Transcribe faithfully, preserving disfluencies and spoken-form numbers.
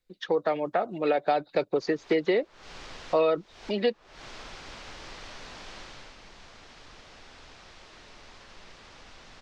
छोटा मोटा मुलाकात का कोशिश कीजिए और मुझे